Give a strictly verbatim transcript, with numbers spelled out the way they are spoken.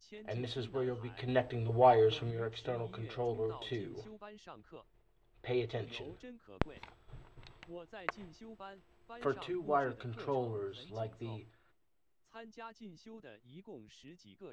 And this is where you'll be connecting the wires from your external controller to. Pay attention. For two-wire controllers like the